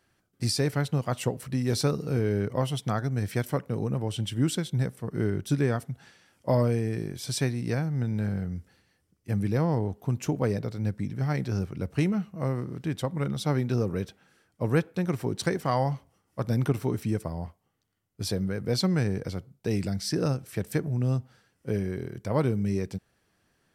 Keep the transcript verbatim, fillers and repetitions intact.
De sagde faktisk noget ret sjovt, fordi jeg sad øh, også og snakkede med Fiat-folkene under vores interviewsession her for, øh, tidligere i aften, og øh, så sagde de, ja, men øh, jamen, vi laver jo kun to varianter af den her bil. Vi har en, der hedder La Prima, og det er topmodellen, og så har vi en, der hedder Red. Og Red, den kan du få i tre farver, og den anden kan du få i fire farver. Så sagde jeg, hvad så med, altså, da I lancerede Fiat fem hundrede, øh, der var det jo med, at den